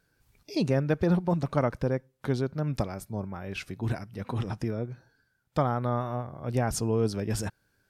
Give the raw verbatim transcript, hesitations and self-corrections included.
Igen, de például pont a karakterek között nem találsz normális figurát gyakorlatilag. Talán a, a gyászoló özvegyezen.